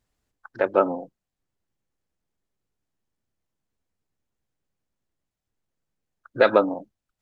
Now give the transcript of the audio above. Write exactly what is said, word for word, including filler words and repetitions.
Dạ vâng. Dạ vâng.